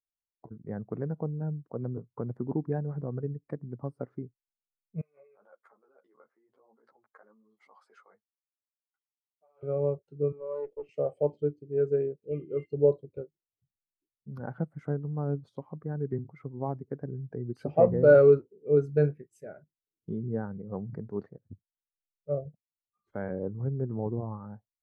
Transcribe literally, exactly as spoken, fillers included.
كل يعني كلّنا كنا كنا م كنا في جروب يعني واحد وعمّالين نتكلّم بنهزّر فيه. إمم، لأ، فبدأ يبقى في اللي هو بينهم كلام شخصي شوية. اللي هو ابتدوا إن هو يخشوا على فترة اللي هي زي تقول ارتباط وكده. أخَف شوية اللي هُم الصحاب يعني بينكشوا في بعض كده اللي أنت بتشوف هي صحاب جاية with with benefits يعني. يعني آه، ممكن تقول كده. آه. فالمهم الموضوع